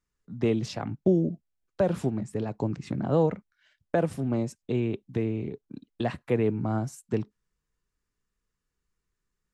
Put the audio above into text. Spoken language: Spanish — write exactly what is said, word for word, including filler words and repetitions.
del shampoo, perfumes del acondicionador, perfumes eh, de las cremas del